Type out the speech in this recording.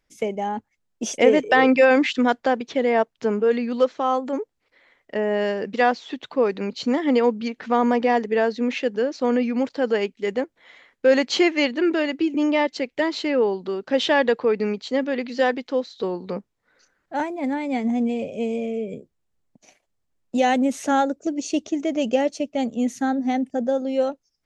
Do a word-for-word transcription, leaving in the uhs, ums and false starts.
mesela. İşte Evet, e, ben görmüştüm, hatta bir kere yaptım. Böyle yulafı aldım. Eee, biraz süt koydum içine. Hani o bir kıvama geldi, biraz yumuşadı. Sonra yumurta da ekledim. Böyle çevirdim. Böyle bildiğin gerçekten şey oldu. Kaşar da koydum içine. Böyle güzel bir tost oldu. aynen aynen hani yani sağlıklı bir şekilde de gerçekten insan hem tad alıyor.